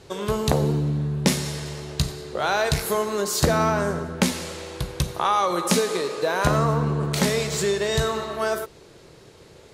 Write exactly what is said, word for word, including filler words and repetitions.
The moon, right from the sky. Oh, we took it down, caged it in with